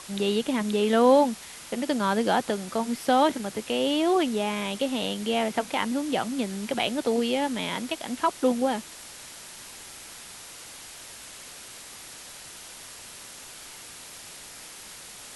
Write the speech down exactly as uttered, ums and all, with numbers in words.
gì với cái hầm gì luôn. Cái đó tôi ngồi tôi gõ từng con số, xong rồi tôi kéo dài cái hàng ra, rồi xong cái ảnh hướng dẫn nhìn cái bảng của tôi á, mà ảnh chắc ảnh khóc luôn quá.